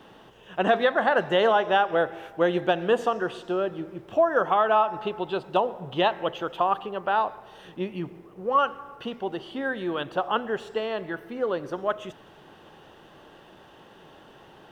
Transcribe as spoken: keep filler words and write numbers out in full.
And have you ever had a day like that where, where you've been misunderstood? You, you pour your heart out and people just don't get what you're talking about. You, you want people to hear you and to understand your feelings and what you